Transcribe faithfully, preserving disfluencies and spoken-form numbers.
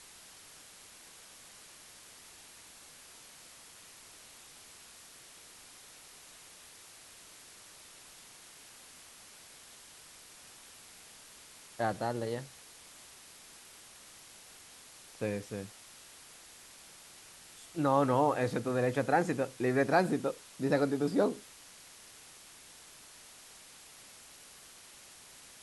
Tratarle ya. Sí, sí. No, no, eso es tu derecho a tránsito, libre tránsito, dice la Constitución.